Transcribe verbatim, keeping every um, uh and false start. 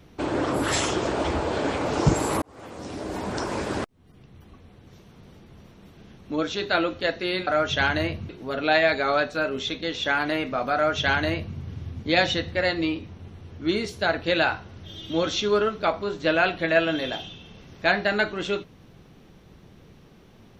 मोर्शी तालुक्यातील बाबाराव शहाणे वरला या गावाचा ऋषिकेश शहाणे बाबाराव शहाणे या शेतकऱ्यांनी वीस तारखेला मोर्शीवरून कापूस जलालखेड्याला नेला, कारण त्यांना कृषी